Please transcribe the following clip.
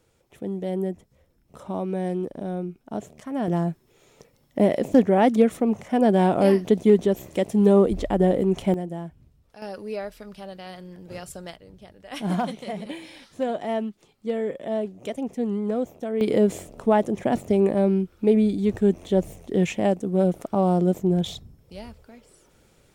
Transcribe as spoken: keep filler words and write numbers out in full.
Twin Bandit kommen ähm, aus Kanada. Uh, is it right? You're from Canada, or yeah. did you just get to know each other in Canada? Uh, we are from Canada, and we also met in Canada. Oh, okay. So um, your uh, getting to know story is quite interesting. Um, maybe you could just uh, share it with our listeners. Yeah, of course.